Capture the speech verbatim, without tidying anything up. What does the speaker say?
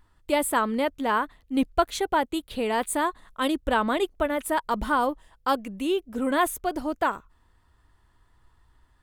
त्या सामन्यातला निःपक्षपाती खेळाचा आणि प्रामाणिकपणाचा अभाव अगदी घृणास्पद होता.